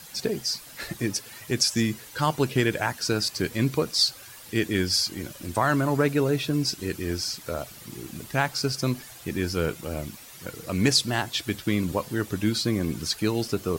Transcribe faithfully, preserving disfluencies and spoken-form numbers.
states. It's it's the complicated access to inputs. It is you know, environmental regulations. It is uh, the tax system. It is a, a a mismatch between what we're producing and the skills that the